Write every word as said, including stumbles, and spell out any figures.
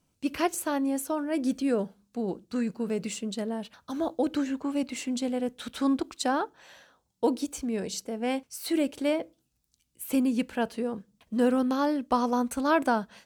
Birkaç saniye sonra gidiyor bu duygu ve düşünceler. Ama o duygu ve düşüncelere tutundukça o gitmiyor işte ve sürekli seni yıpratıyor. Nöronal bağlantılar da